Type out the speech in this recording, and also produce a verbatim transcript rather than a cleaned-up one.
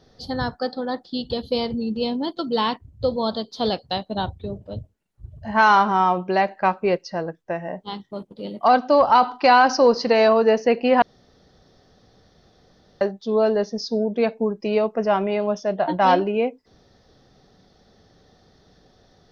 Action आपका थोड़ा ठीक है, फेयर मीडियम है, तो ब्लैक तो बहुत अच्छा लगता है फिर आपके ऊपर। हाँ हाँ, ब्लैक काफी अच्छा लगता है। ब्लैक बहुत बढ़िया लगता और तो आप क्या सोच रहे हो, जैसे कि कैजुअल जैसे सूट या कुर्ती और पजामे वैसे डा- है। डाल लिए?